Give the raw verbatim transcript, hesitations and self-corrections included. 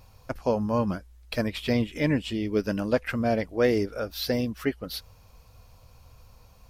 A dipole moment can exchange energy with an electromagnetic wave of same frequency.